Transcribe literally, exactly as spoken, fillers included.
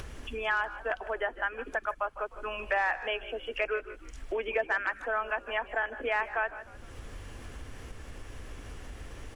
miatt, hogy aztán visszakapaszkodtunk, de mégse sikerült úgy igazán megszorongatni a franciákat.